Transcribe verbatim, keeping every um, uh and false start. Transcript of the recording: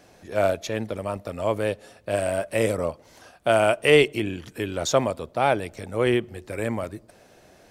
eh, centonovantanove eh, euro. Uh, e il, la somma totale che noi metteremo a